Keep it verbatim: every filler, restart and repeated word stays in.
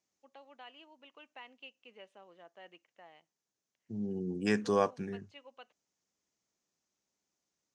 मोटा वो डालिए, वो बिल्कुल पैनकेक के जैसा हो जाता है, दिखता है। हम्म, ये तो तो आपने। बच्चे को पता